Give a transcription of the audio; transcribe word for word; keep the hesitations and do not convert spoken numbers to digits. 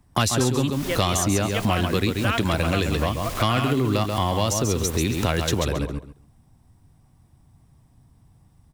അശോകം, കാസിയ, mulberry, മറ്റു മരങ്ങൾ എന്നിവ കാടുകളുള്ള ആവാസ വ്യവസ്ഥയിൽ തഴച്ചു വളരുന്നു.